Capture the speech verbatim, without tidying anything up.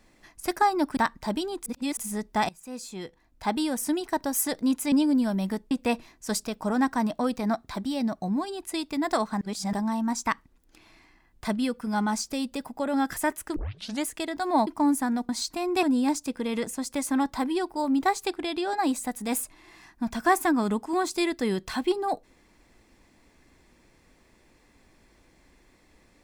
世界の国が旅について綴ったエッセイ集、旅を住処とすについて国々を巡っていて、そしてコロナ禍においての旅への思いについてなどお話し伺いました。旅欲が増していて心がかさつくですけれども、コンさんの視点で癒してくれる、そしてその旅欲を満たしてくれるような一冊です。高橋さんが録音しているという旅の